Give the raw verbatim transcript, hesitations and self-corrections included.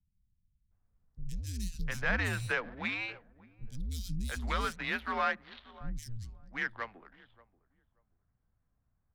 And that is that we, as well as the Israelites, we are grumblers.